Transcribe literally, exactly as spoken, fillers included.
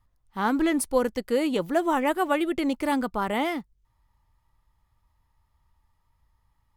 Ambulance போறதுக்கு எவ்வளவு அழகா வழி விட்டு நிக்கறாங்க பாரேன்.